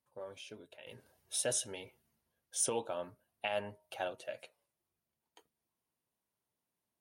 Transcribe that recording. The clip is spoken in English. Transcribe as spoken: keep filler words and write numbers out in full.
growing sugarcane, sesame, sorghum, and cattle tech.